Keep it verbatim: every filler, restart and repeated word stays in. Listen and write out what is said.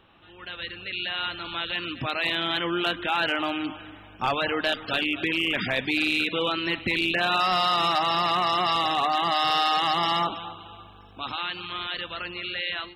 കൂടെ വരുന്നില്ല എന്ന് മകൻ പറയാനുള്ള കാരണം അവരുടെ ഖൽബിൽ ഹബീബ് വന്നിട്ടില്ല. മഹാന്മാര് പറഞ്ഞില്ലേ